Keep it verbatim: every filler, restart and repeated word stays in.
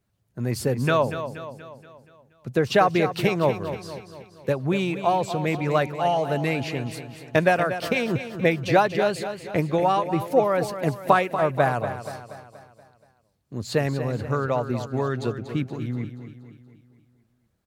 And they said, no, no, but there shall be a king over us, that we also may be like all the nations, and that our king may judge us and go out before us and fight our battles. When Samuel had heard all these words of the people, he